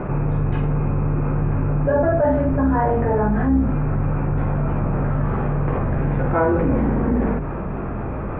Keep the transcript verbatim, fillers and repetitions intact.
Dapat pansit na kain ka lang, Han. Sakala mo.